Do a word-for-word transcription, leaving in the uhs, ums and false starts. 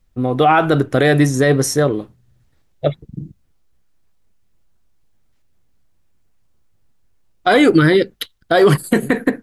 الموضوع عدى بالطريقة دي ازاي بس يلا. ايوه ما هي. ايوه.